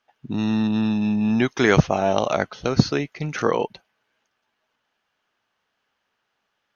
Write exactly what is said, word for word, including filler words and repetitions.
Nucleophile are closely controlled.